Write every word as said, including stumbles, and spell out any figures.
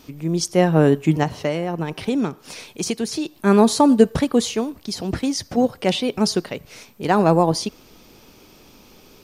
du mystère d'une affaire, d'un crime. Et c'est aussi un ensemble de précautions qui sont prises pour cacher un secret. Et là, on va voir aussi